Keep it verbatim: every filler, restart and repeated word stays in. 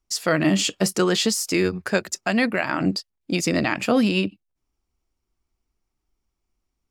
furnish a delicious stew cooked underground using the natural heat